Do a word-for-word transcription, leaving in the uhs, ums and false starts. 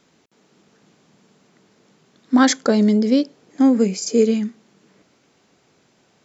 машка и медведь новые серии